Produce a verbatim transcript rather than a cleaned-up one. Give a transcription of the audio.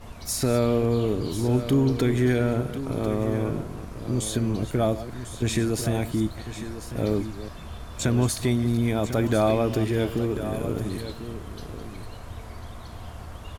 z Voltu, takže uh, musím akorát řešit zase nějaký uh, přemostění a tak dále, takže jako uh,